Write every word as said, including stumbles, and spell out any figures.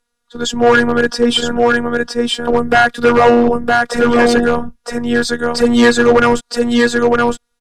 So this morning my meditation, this morning my meditation, I went back to the road, went back ten years ago, ten years ago, ten years ago when I was, ten years ago when I was